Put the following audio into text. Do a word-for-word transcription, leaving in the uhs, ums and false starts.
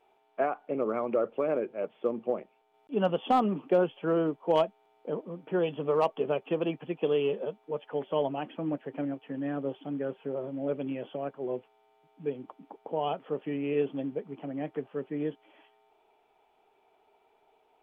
at and around our planet at some point. You know, the sun goes through quite periods of eruptive activity, particularly at what's called solar maximum, which we're coming up to now. The sun goes through an eleven-year cycle of being quiet for a few years and then becoming active for a few years.